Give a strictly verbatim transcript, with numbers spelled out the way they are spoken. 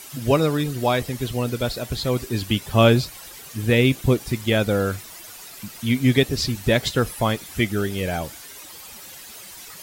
one of the reasons why I think this is one of the best episodes is because they put together, you, you get to see Dexter fi- figuring it out.